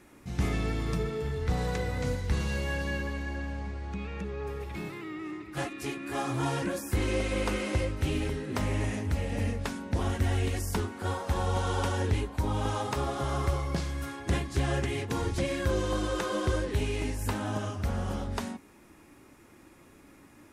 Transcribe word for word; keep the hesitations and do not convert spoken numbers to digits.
Katika harusi ile Bwana Yesu kaalikwa, na jaribu jiuliza